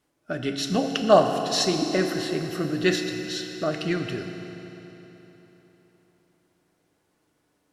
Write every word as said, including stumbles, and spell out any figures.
And it's not love to see everything from a distance like you do.